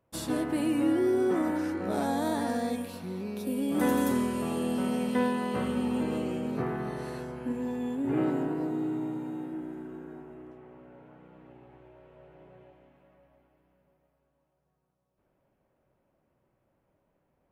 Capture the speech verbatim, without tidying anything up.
Should be you, my king.